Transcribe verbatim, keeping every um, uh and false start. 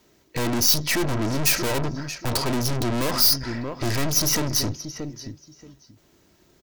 Elle est située dans les îles Fjord, entre les îles de Morse et Ventisselti.